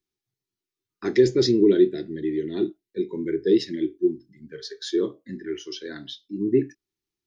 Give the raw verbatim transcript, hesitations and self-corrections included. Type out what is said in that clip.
Aquesta singularitat meridional el converteix en el punt d'intersecció entre els oceans Índic